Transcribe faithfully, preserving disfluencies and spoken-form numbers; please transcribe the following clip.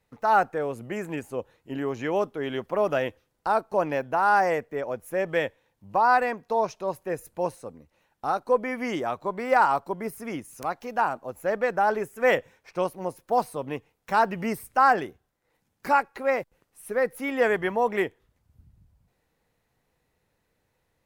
rezultate u biznisu ili u životu ili u prodaji ako ne dajete od sebe barem to što ste sposobni. Ako bi vi, ako bi ja, ako bi svi svaki dan od sebe dali sve što smo sposobni, kad bi stali, kakve sve ciljeve bi mogli